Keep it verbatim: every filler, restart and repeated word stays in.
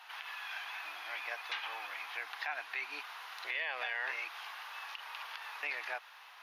I already got those O-rings. They're kind of biggy. Yeah, they are. Big. I think I got